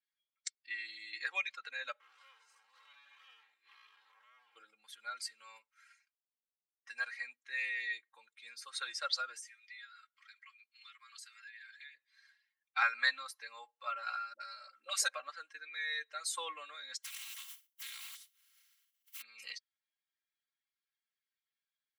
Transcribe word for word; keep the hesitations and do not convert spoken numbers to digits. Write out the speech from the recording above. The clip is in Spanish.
Y es bonito tener el apoyo por el emocional, sino tener gente con quien socializar, ¿sabes? Si un día, por ejemplo, un hermano se va de viaje, al menos tengo para, no sé, para no sentirme tan solo, ¿no? En este mundo, digamos. Mm, sí.